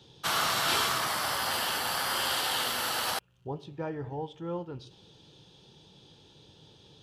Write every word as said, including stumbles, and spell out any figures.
Once you've got your holes drilled and